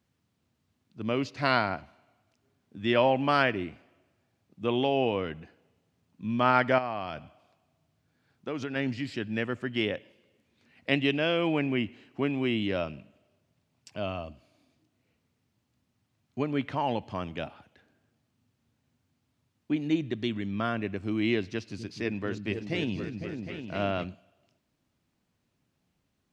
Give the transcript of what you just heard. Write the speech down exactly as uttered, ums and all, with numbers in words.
the Most High, the Almighty, the Lord, my God. Those are names you should never forget. And you know, when we when we um, uh, when we call upon God, we need to be reminded of who He is, just as it said in verse fifteen. Um,